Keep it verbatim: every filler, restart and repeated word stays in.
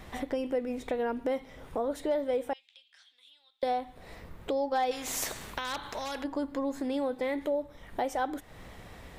कहीं पर भी इंस्टाग्राम पे और उसके पास वेरीफाइड टिक नहीं होता है तो गाइस आप और भी कोई प्रूफ नहीं होते हैं तो गाइस आप